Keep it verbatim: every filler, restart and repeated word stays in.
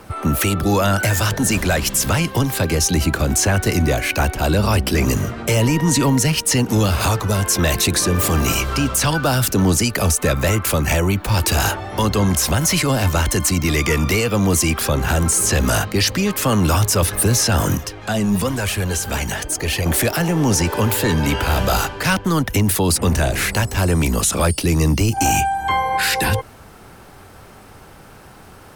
Im Februar erwarten Sie gleich zwei unvergessliche Konzerte in der Stadthalle Reutlingen. Erleben Sie um sechzehn Uhr Hogwarts Magic Symphony, die zauberhafte Musik aus der Welt von Harry Potter. Und um zwanzig Uhr erwartet Sie die legendäre Musik von Hans Zimmer, gespielt von Lords of the Sound. Ein wunderschönes Weihnachtsgeschenk für alle Musik- und Filmliebhaber. Karten und Infos unter stadthalle Bindestrich reutlingen punkt de. Stadt